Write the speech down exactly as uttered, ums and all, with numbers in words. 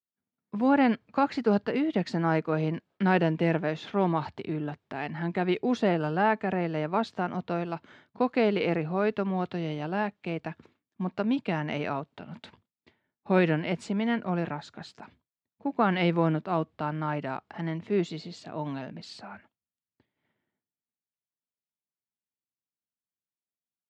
Vuoden kaksituhattayhdeksän aikoihin Naidan terveys romahti yllättäen. Hän kävi useilla lääkäreillä ja vastaanotoilla, kokeili eri hoitomuotoja ja lääkkeitä, mutta mikään ei auttanut. Hoidon etsiminen oli raskasta. Kukaan ei voinut auttaa Naidaa hänen fyysisissä ongelmissaan.